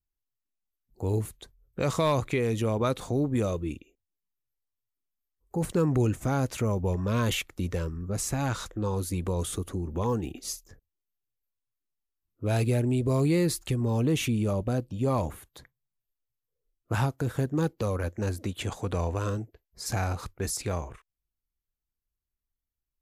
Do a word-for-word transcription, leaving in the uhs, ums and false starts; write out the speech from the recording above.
گفت بخواه که اجابت خوب یابی. گفتم بوالفتح را با مشک دیدم و سخت نازیبا ستوربانی است و اگر می بایست که مالشی یابد یافت و حق خدمت دارد نزدیک خداوند سخت بسیار.